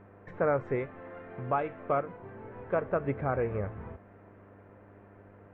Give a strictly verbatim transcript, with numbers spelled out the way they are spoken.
इस तरह से बाइक पर करतब दिखा रही हैं।